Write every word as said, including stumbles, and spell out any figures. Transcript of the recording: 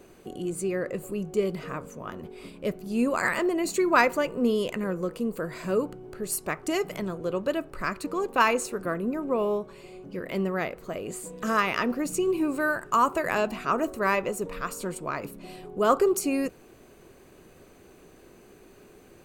easier if we did have one. If you are a ministry wife like me and are looking for hope, perspective, and a little bit of practical advice regarding your role, you're in the right place. Hi, I'm Christine Hoover, author of How to Thrive as a Pastor's Wife. Welcome to